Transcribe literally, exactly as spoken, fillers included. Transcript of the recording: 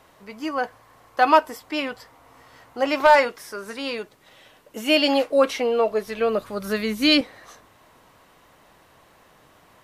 Убедила. Томаты спеют, наливаются, зреют. Зелени очень много, зеленых вот завязей.